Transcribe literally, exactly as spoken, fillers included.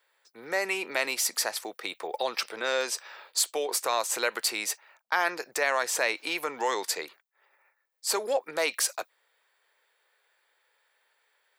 Many, many successful people, entrepreneurs, sports stars, celebrities, and, dare I say, even royalty. So what makes a